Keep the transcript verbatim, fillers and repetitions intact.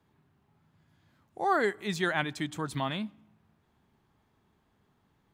Or is your attitude towards money